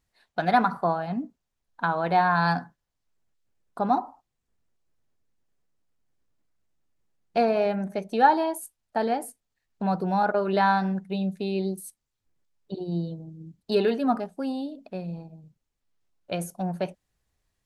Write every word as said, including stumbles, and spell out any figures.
Cuando era más joven, ahora, ¿cómo? Em, festivales, tal vez, como Tomorrowland, Greenfields, y, y el último que fui eh, es un festival.